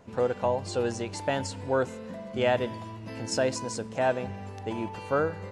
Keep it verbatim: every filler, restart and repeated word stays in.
protocol. So is the expense worth the added conciseness of calving that you prefer?